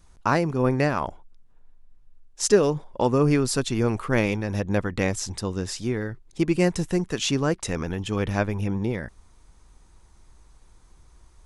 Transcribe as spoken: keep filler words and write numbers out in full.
I am going now." Still, although he was such a young crane and had never danced until this year, he began to think that she liked him and enjoyed having him near.